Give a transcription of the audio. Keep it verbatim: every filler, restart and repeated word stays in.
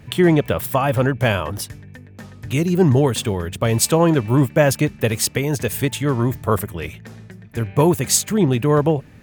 carrying up to five hundred pounds. Get even more storage by installing the roof basket that expands to fit your roof perfectly. They're both extremely durable